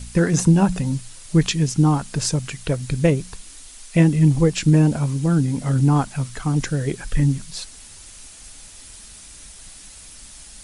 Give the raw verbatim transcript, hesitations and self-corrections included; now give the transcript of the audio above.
There is nothing which is not the subject of debate, and in which men of learning are not of contrary opinions.